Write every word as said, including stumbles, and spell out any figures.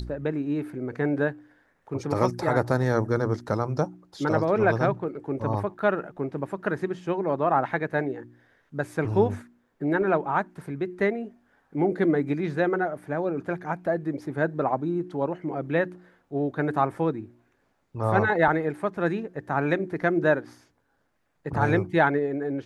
مستقبلي ايه في المكان ده. كنت بفكر واشتغلت حاجة يعني، تانية بجانب الكلام ده؟ كنت ما انا اشتغلت بقول شغلة لك اهو، تانية؟ كن- كنت اه. بفكر كنت بفكر اسيب الشغل وادور على حاجة تانية. بس امم. الخوف ان انا لو قعدت في البيت تاني ممكن ما يجيليش، زي ما انا في الاول قلت لك قعدت اقدم سيفيهات بالعبيط واروح مقابلات وكانت على الفاضي. اه. فانا يعني الفترة دي اتعلمت كام درس. ايوه. اتعلمت يعني ان إن